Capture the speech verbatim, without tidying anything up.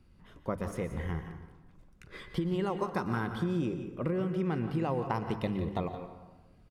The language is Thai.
กว่าจะเสร็จนะฮะทีนี้เราก็กลับมาที่เรื่องที่มันที่เราตามติดกันอยู่ตลอด